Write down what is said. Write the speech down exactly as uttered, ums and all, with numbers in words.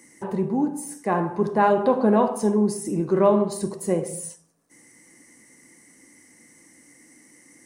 Attributs che han purtau tocanotz a nus il grond success.